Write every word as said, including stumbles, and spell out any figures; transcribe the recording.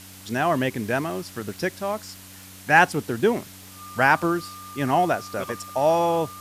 now are making demos for their TikToks. That's what they're doing. Rappers, you know, all that stuff. It's all